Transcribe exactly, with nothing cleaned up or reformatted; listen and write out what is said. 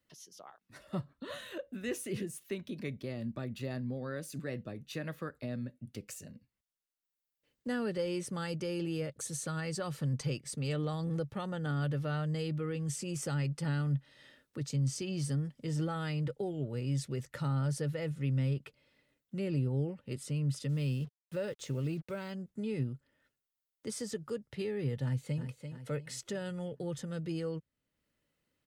purposes are. This is Thinking Again by Jan Morris, read by Jennifer M. Dixon. Nowadays, my daily exercise often takes me along the promenade of our neighbouring seaside town, which in season is lined always with cars of every make, nearly all, it seems to me, virtually brand new. This is a good period, I think, I think for I think. external automobile